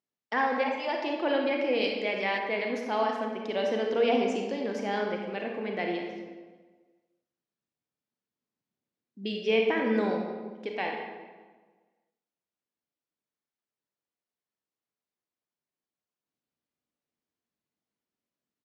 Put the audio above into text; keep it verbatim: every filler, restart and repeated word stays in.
¿A dónde has ido aquí en Colombia que te haya te haya gustado bastante? Quiero hacer otro viajecito y no sé a dónde, ¿qué me recomendarías? Villeta, no. ¿Qué tal?